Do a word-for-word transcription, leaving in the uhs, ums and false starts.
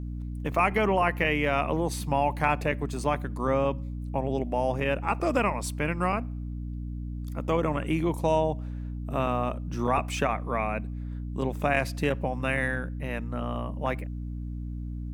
If I go to like a, uh, a little small Keitech, which is like a grub on a little ball head, I throw that on a spinning rod. I throw it on an Eagle Claw uh, drop shot rod. Little fast tip on there, and uh, like